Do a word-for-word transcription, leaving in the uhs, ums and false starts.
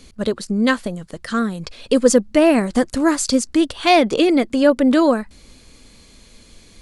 But it was nothing of the kind. It was a bear that thrust his big head in at the open door.